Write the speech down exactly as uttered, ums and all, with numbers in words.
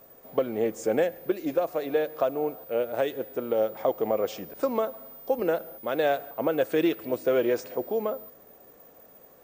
قبل نهاية السنة، بالإضافة إلى قانون هيئة الحوكمة الرشيدة. ثم قمنا معناها عملنا فريق مستوى رئاسة الحكومة